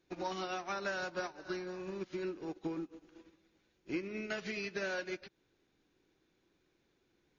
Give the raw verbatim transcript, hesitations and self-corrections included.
بعضها على بعض في الأكل إن في ذلك